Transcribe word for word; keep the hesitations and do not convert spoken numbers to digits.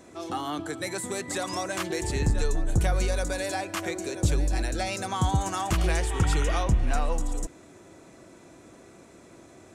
Uh, cause niggas switch up more than bitches do. Carry out a belly like Pikachu. In a lane of my own, I don't clash with you, oh no.